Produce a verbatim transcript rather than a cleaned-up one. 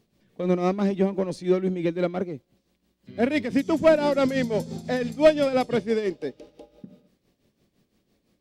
cuando nada más ellos han conocido a Luis Miguel de la Margue. Enrique, si tú fueras ahora mismo el dueño de la Presidente,